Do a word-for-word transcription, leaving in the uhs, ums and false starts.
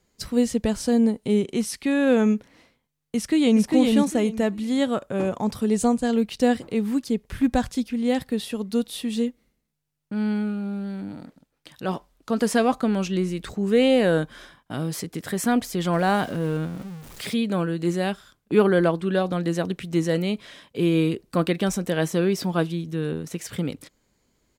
trouver ces personnes et est-ce que... Euh, Est-ce qu'il y a une Est-ce confiance y a une... à établir euh, entre les interlocuteurs et vous qui est plus particulière que sur d'autres sujets ? Hum... Alors, quant à savoir comment je les ai trouvés, euh, euh, c'était très simple. Ces gens-là euh, crient dans le désert, hurlent leur douleur dans le désert depuis des années. Et quand quelqu'un s'intéresse à eux, ils sont ravis de s'exprimer.